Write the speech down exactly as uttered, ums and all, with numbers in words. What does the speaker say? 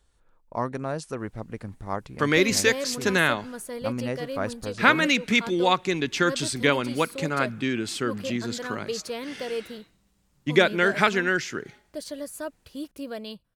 Organized the Republican Party from eighty-six to now. Nominated Vice President. How many people walk into churches and go, and what can I do to serve Jesus Christ? You got nur- how's your nursery?